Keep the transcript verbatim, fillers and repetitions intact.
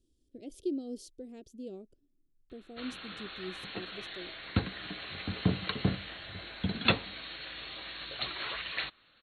For Eskimos, perhaps the auk performs the duties of the stork.